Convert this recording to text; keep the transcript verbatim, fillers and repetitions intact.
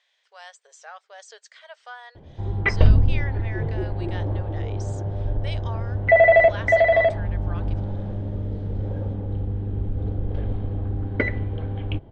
west, the southwest, so it's kind of fun. So here in America, we got no dice. They are classic alternative rock.